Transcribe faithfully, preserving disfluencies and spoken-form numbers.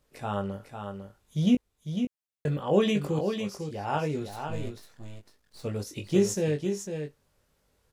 Kana, Kana, I, I, im Aulicus, Aulicus, Jarius, Solus Igisse, Gisse,